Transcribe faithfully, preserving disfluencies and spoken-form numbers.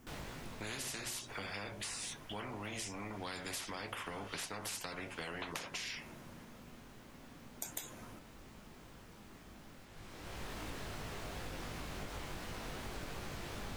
This is perhaps one reason why this microbe is not studied very much.